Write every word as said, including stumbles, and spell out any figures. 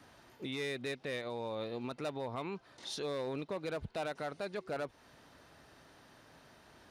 ये देते वो, मतलब वो हम उनको गिरफ्तार करते जो करप्ट